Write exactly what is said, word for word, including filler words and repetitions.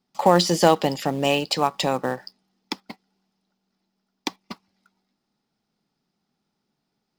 Course is open from May to October.